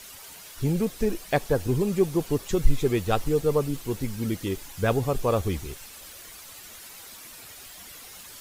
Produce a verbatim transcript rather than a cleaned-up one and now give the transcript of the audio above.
হিন্দুত্বের একটা গ্রহণযোগ্য প্রচ্ছদ হিসেবে জাতীয়তাবাদী প্রতীকগুলিকে ব্যবহার করা হইবে।